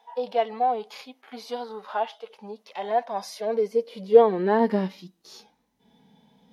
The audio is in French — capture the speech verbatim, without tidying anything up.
également écrit plusieurs ouvrages techniques à l'intention des étudiants en art graphique.